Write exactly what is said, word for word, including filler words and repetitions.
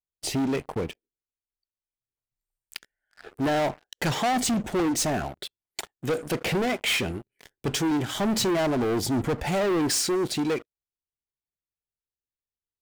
T-liquid. Now, Kahati points out that the connection between hunting animals and preparing salty liquid